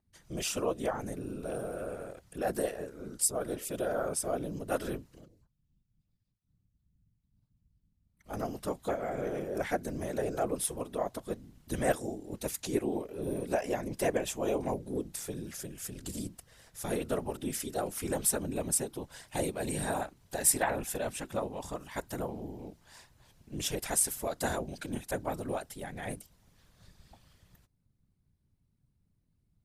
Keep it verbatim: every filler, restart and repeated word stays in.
مش راضي عن الأداء سواء للفرقة سواء للمدرب. أنا متوقع لحد ما، لأن ألونسو برضو أعتقد دماغه وتفكيره لا يعني متابع شوية وموجود في في الجديد، فهيقدر برضو يفيد، أو في لمسة من لمساته هيبقى ليها تأثير على الفرقة بشكل أو بآخر، حتى لو مش هيتحسب في وقتها وممكن يحتاج بعض الوقت يعني عادي.